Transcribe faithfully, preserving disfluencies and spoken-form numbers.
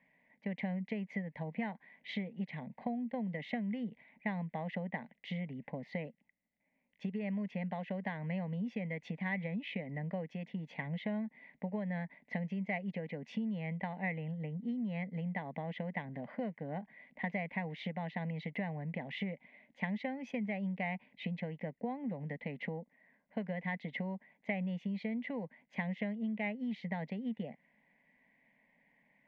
就称这次的投票是一场空洞的胜利，让保守党支离破碎。即便目前保守党没有明显的其他人选能够接替强生，不过呢，曾经在一九九七年到二零零一年领导保守党的赫格，他在《泰晤士报》上面是撰文表示，强生现在应该寻求一个光荣的退出。赫格他指出，在内心深处，强生应该意识到这一点。